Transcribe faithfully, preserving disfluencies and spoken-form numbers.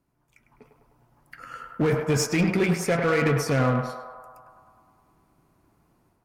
With distinctly separated sounds.